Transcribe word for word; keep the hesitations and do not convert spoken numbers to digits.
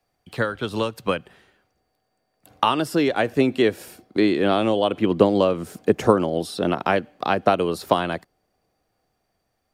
characters looked, but honestly, I think if, you know, I know a lot of people don't love Eternals, and I, I thought it was fine. I